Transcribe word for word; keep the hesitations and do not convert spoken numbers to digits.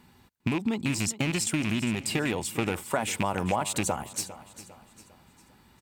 Movement uses industry-leading materials for their fresh modern watch designs.